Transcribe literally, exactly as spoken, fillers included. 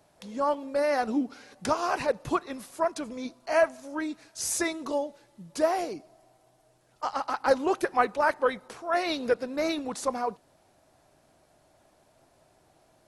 young man who God had put in front of me every single day. I, I, I looked at my BlackBerry praying that the name would somehow